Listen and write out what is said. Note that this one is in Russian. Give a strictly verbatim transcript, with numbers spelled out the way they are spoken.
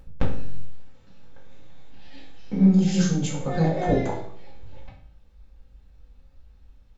Не вижу ничего, какая попа.